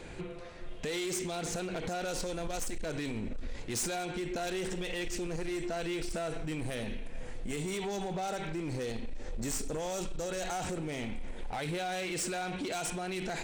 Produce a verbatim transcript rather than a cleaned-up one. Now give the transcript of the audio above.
तेईस मार्च सन अठारह सौ नवासी का दिन इस्लाम की तारीख में एक सुनहरी तारीख सा दिन है। यही वो मुबारक दिन है जिस रोज़ दौरे आखिर में अहियाए इस्लाम की आसमानी